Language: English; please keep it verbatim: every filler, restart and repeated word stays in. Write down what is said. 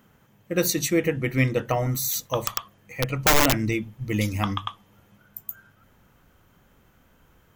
It is situated between the towns of Hartlepool and Billingham.